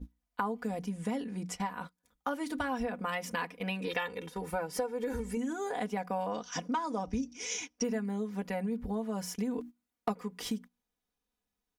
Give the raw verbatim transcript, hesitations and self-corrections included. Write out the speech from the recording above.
afgøre de valg, vi tager. Og hvis du bare har hørt mig snakke en enkelt gang eller to før, så vil du vide, at jeg går ret meget op i det der med, hvordan vi bruger vores liv, og kunne kigge